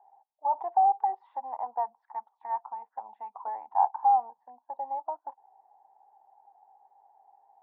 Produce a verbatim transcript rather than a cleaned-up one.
Web developers shouldn't embed scripts directly from jQuery dot com since it enables a